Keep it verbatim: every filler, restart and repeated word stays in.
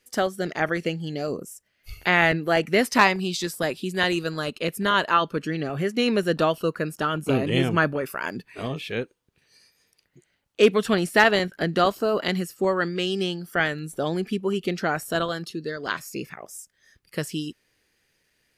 tells them everything he knows. And like this time he's just like, he's not even like, it's not Al Padrino. His name is Adolfo Constanza, oh, and damn. He's my boyfriend. Oh shit. April twenty-seventh, Adolfo and his four remaining friends, the only people he can trust, settle into their last safe house because he